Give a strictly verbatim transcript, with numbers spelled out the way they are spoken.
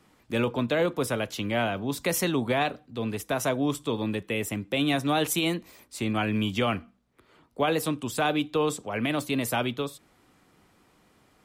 De lo contrario, pues a la chingada. Busca ese lugar donde estás a gusto, donde te desempeñas no al cien, sino al millón. ¿Cuáles son tus hábitos? O al menos tienes hábitos.